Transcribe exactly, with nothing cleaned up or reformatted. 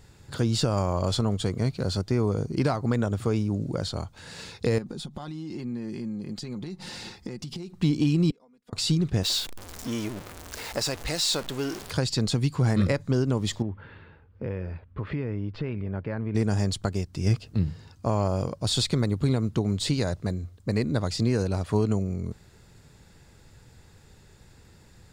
kriser og sådan nogle ting, ikke? Altså, det er jo et af argumenterne for E U. Altså, øh, så bare lige en, en, en ting om det. De kan ikke blive enige om et vaccinepas i E U. Altså et pas, så du ved, Christian, så vi kunne have en mm. app med, når vi skulle øh, på ferie i Italien og gerne ville ind og have en spaghetti, ikke? Mm. Og, og så skal man jo på en eller anden måde dokumentere, at man, man enten er vaccineret eller har fået nogle